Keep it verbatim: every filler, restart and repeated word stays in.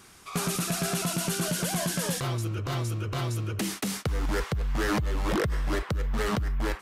Bounce to the bounce to the bounce to the beat.